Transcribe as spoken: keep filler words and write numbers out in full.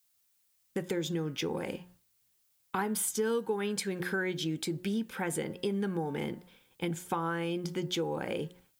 that there's no joy. I'm still going to encourage you to be present in the moment and find the joy